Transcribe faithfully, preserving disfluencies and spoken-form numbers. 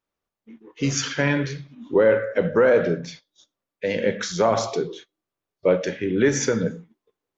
His hands were abraded and exhausted, but he listened.